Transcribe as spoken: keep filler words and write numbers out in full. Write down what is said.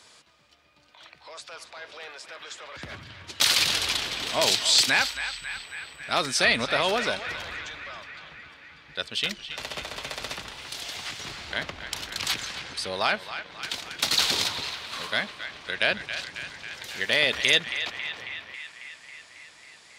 Oh, snap. That was insane. What the hell was that? Death machine? Okay. I'm still alive? Okay. They're dead? You're dead, kid.